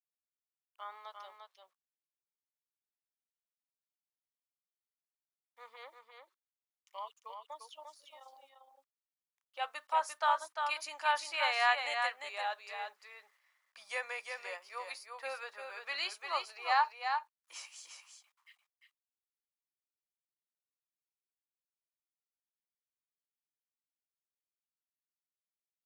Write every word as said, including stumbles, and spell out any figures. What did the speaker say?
Anladım. Anladım. Hı hı. Hı hı. Aa, çok masraflı ya. Ya bir pasta alıp geçin karşıya ya. Nedir bu ya? Düğün, düğün. Bir yemek yemek. Yok işte tövbe tövbe. Böyle iş mi olur ya?